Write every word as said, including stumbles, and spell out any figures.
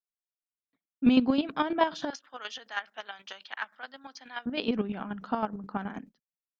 می‌گوییم آن بخش از پروژه در فلانجا که افراد متنوعی روی آن کار می‌کنند.